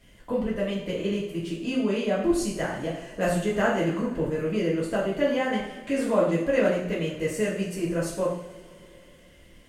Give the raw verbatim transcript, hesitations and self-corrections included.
Completamente elettrici E-Way a Bus Italia, la società del gruppo Ferrovie dello Stato italiane che svolge prevalentemente servizi di trasporto